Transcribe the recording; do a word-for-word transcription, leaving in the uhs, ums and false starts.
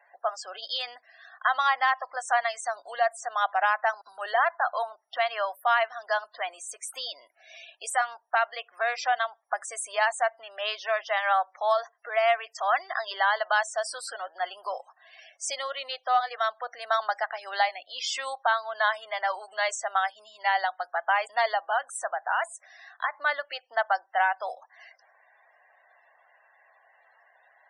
upang suriin ang mga natuklasan ng isang ulat sa mga paratang mula taong twenty oh five hanggang twenty sixteen. Isang public version ng pagsisiyasat ni Major General Paul Brereton ang ilalabas sa susunod na linggo. Sinuri nito ang limampu't limang magkakahiwalay na issue, pangunahin na nauugnay sa mga hinihinalang pagpatay na labag sa batas at malupit na pagtrato.